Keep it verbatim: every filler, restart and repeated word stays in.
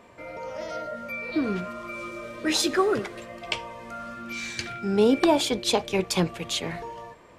Hmm. Where's she going? Maybe I should check your temperature.